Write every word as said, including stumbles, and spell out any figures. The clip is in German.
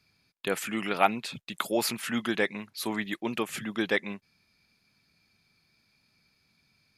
Der Flügelrand, die großen Flügeldecken sowie die Unterflügeldecken